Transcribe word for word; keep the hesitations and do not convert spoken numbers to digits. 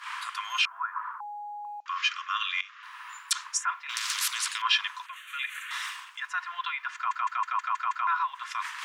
אתה ממש רואה. פעם שאמר לי, שמתי לב לפני כמה שנים, כל פעם הוא אומר לי, יצאתי מאותו, היא דפקה, ככה הוא דפק.